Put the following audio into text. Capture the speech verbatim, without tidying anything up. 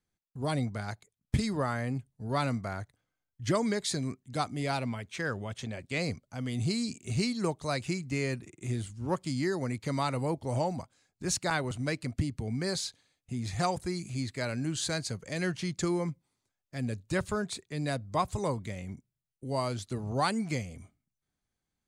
running back, P. Ryan, running back. Joe Mixon got me out of my chair watching that game. I mean, he he looked like he did his rookie year when he came out of Oklahoma. This guy was making people miss. He's healthy. He's got a new sense of energy to him. And the difference in that Buffalo game was the run game.